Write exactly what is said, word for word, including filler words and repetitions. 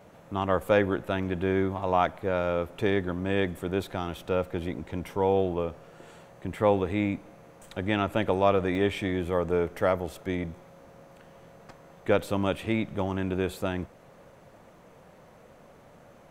Not our favorite thing to do. I like uh, TIG or MIG for this kind of stuff because you can control the, control the heat. Again, I think a lot of the issues are the travel speed. Got so much heat going into this thing.